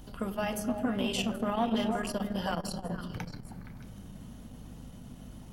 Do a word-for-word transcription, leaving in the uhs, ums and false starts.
provides information for all members of the household.